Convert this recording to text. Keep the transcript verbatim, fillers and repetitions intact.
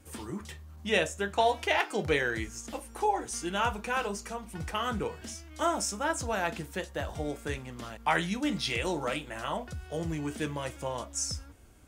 Fruit? Yes, they're called cackleberries. Of course, and avocados come from condors. Oh, so that's why I can fit that whole thing in my... Are you in jail right now? Only within my thoughts.